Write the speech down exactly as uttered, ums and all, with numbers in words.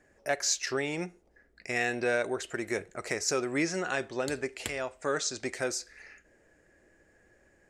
Extreme, and uh, it works pretty good. Okay, so the reason I blended the kale first is because